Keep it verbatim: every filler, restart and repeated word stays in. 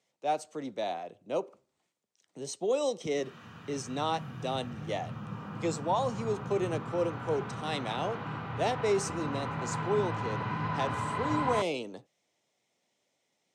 That's pretty bad. Nope. The spoiled kid is not done yet. Because while he was put in a quote-unquote timeout, that basically meant that the spoiled kid had free reign